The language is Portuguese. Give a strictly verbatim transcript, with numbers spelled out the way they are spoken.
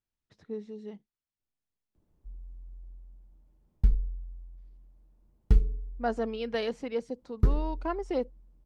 que tu queres dizer? Mas a minha ideia seria ser tudo camiseta.